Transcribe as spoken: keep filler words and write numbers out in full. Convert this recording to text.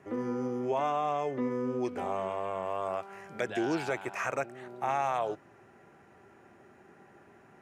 واو دا بدي وجهك يتحرك. آو